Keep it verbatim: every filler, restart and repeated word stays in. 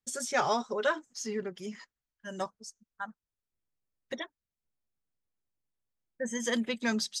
Das ist ja auch, oder? Psychologie. Dann noch was dran. Bitte? Das ist Entwicklungspsychologie.